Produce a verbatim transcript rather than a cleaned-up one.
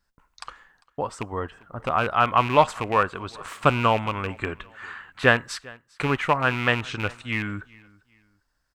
What's the word? I, I, I'm I'm lost for words. It was phenomenally good. Gents, can we try and mention a few